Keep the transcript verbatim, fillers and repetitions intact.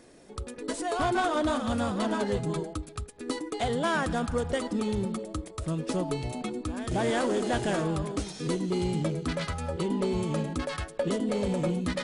Say honor, honor, honor, honorable. Allah don't protect me from trouble. By your way, black arrow, lele, lele, lele.